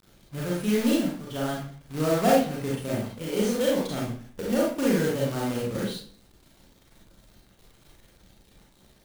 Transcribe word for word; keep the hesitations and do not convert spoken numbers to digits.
Never fear me, Uncle John. You are right, my good friend. It is a little tongue, but no queerer than my neighbor's.